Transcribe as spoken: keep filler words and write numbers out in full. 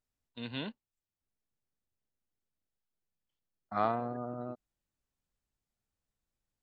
Uhum. Ah,